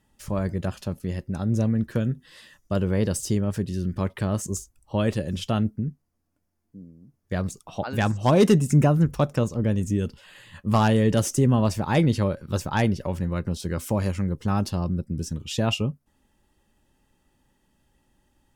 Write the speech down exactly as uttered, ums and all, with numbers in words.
ich vorher gedacht habe, wir hätten ansammeln können. By the way, das Thema für diesen Podcast ist heute entstanden. Wir, ho- wir haben heute diesen ganzen Podcast organisiert, weil das Thema, was wir eigentlich, was wir eigentlich aufnehmen wollten, was wir sogar vorher schon geplant haben mit ein bisschen Recherche,